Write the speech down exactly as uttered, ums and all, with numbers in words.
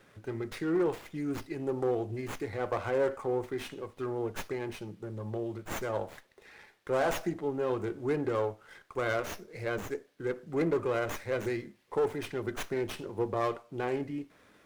The material fused in the mold needs to have a higher coefficient of thermal expansion than the mold itself. Glass people know that window glass has that window glass has a coefficient of expansion of about ninety